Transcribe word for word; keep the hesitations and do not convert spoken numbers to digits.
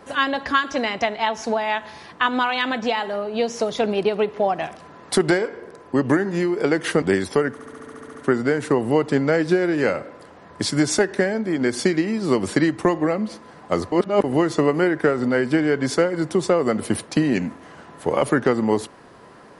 On the continent and elsewhere, I'm Mariama Diallo, your social media reporter. Today, we bring you election, the historic presidential vote in Nigeria. It's the second in a series of three programs as Voice of America's Nigeria Decides two thousand fifteen for Africa's most